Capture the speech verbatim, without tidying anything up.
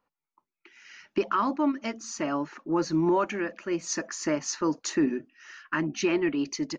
The album itself was moderately successful too, and generated